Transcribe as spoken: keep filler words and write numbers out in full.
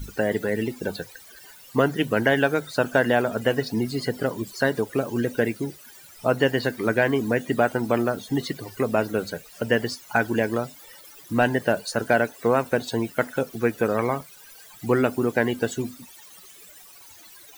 तयारी भइरहेको रहेछ। मन्त्री भण्डारी लगायत सरकार ल्याला अध्यादेश निजी क्षेत्र उत्साहित होक्ला उल्लेख गरेको अध्यादेशक लगानी मैत्री वातावरण बन्ला सुनिश्चित होक्ला बाजल रहेछ। अध्यादेश आगु ल्याग्ला मान्यता सरकारक प्रभावकारीसँग कटक उपयुक्त रहला बोल्ला कुरोकानी तसु